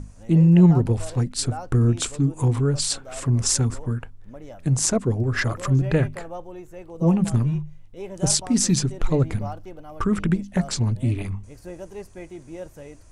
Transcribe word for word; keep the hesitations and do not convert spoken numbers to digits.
Innumerable flights of birds flew over us from the southward, and several were shot from the deck. One of them, a species of pelican, proved to be excellent eating.